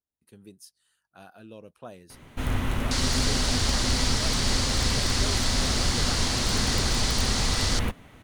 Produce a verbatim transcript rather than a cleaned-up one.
convince uh, a lot of players.